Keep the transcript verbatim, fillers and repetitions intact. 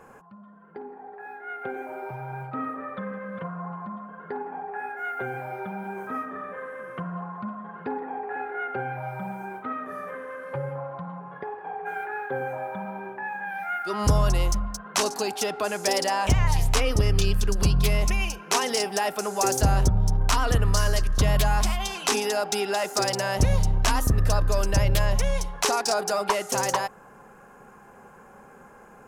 Good morning, book quick trip on the radar. She stay with me for the weekend. Wine live life on the water. All in the mind like a Jedi. Beat it up, beat like fight night. Last in the cup, go night night. Talk up, don't get tied up.